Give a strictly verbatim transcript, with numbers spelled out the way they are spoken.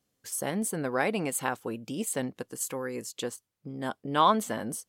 sense and the writing is halfway decent, but the story is just no- nonsense.